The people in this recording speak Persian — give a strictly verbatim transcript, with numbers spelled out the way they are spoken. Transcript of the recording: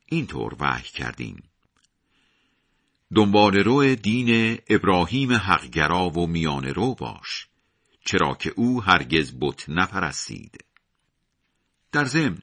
اینطور وحی کردیم: دنبال رو دین ابراهیم حقگرا و میانه رو باش، چرا که او هرگز بت نپرستید. در ضمن